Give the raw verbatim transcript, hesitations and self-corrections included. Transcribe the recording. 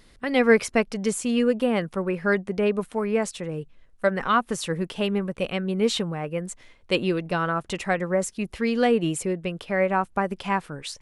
I never expected to see you again, for we heard the day before yesterday from the officer who came in with the ammunition wagons that you had gone off to try to rescue three ladies who had been carried off by the Kaffirs.